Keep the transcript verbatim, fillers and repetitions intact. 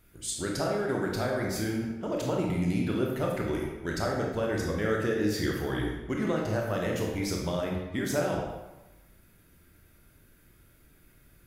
Retired or retiring soon? How much money do you need to live comfortably? Retirement Planners of America is here for you. Would you like to have financial peace of mind? Here's how.